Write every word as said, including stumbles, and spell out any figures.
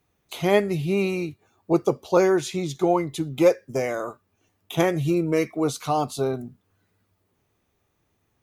can he, with the players he's going to get there, can he make Wisconsin